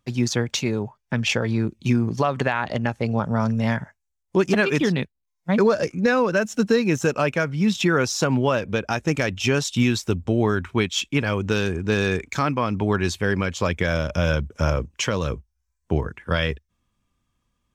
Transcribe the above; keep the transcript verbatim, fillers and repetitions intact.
a user too. I'm sure you you loved that and nothing went wrong there. Well, you I know, think it's, you're new, right? Well, no, that's the thing is that like I've used Jira somewhat, but I think I just used the board, which, you know, the the Kanban board is very much like a, a, a Trello board, right?